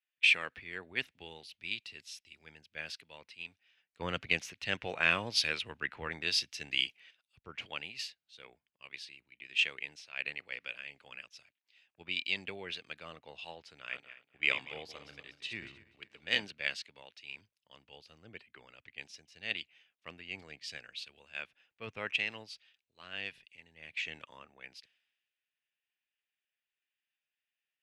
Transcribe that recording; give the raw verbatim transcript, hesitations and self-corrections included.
Sharp here with Bulls Beat. It's the women's basketball team going up against the Temple Owls. As we're recording this, it's in the upper twenties. So obviously we do the show inside anyway, but I ain't going outside. We'll be indoors at McGonigal Hall tonight. We'll be on Bulls Unlimited two with the men's basketball team on Bulls Unlimited going up against Cincinnati from the Yuengling Center. So we'll have both our channels live and in action on Wednesday.